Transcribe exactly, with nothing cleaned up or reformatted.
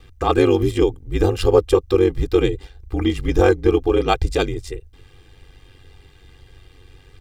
তাদের অভিযোগ, বিধানসভা চত্বরের ভিতরে পুলিশ বিধায়কদের উপরে লাঠি চালিয়েছে।